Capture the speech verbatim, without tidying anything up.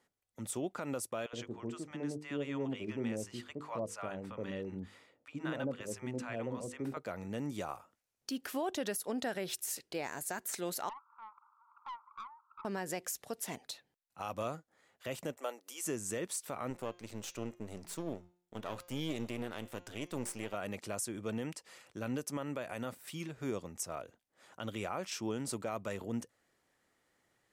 Und so kann das Bayerische Kultusministerium regelmäßig Rekordzahlen vermelden, wie in einer Pressemitteilung aus dem vergangenen Jahr. Die Quote des Unterrichts, der ersatzlos auf null Komma sechs Prozent. Aber rechnet man diese selbstverantwortlichen Stunden hinzu und auch die, in denen ein Vertretungslehrer eine Klasse übernimmt, landet man bei einer viel höheren Zahl. An Realschulen sogar bei rund